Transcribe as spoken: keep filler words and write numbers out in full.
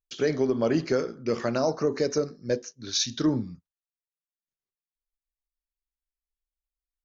sprenkelde Marieke de garnaalkroketten met de citroen.